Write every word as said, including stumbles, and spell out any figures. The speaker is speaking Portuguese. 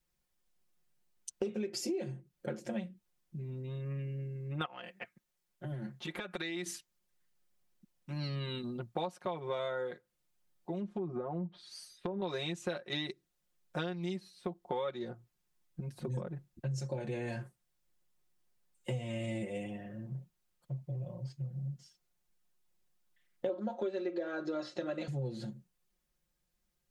Epilepsia? Pode também. Hum, não é. Hum. Dica três. Hum, posso causar confusão, sonolência e anisocória. Anisocória. Anisocória é... é... É alguma coisa ligada ao sistema nervoso.